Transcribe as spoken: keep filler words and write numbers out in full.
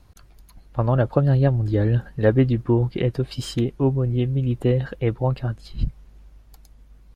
Pendant la Première Guerre mondiale, l'abbé Dubourg est officier, aumônier militaire et brancardier.